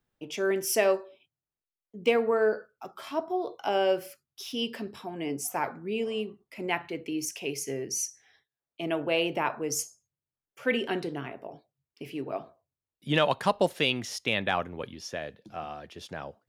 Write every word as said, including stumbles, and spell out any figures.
nature. And so there were a couple of key components that really connected these cases in a way that was pretty undeniable, if you will. You know, a couple things stand out in what you said uh, just now.